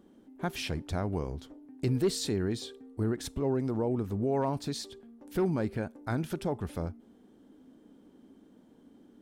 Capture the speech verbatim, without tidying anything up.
have shaped our world. In this series, we're exploring the role of the war artist, filmmaker and photographer